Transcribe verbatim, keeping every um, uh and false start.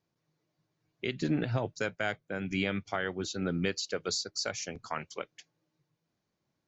It didn't help that back then the empire was in the midst of a succession conflict.